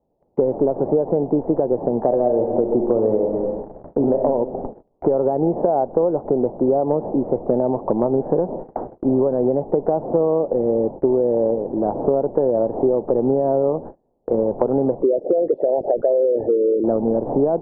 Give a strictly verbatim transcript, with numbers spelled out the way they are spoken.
que es la sociedad científica que se encarga de este tipo de... o que organiza a todos los que investigamos y gestionamos con mamíferos. Y bueno, y en este caso eh, tuve la suerte de haber sido premiado eh, por una investigación que llevamos a cabo desde la universidad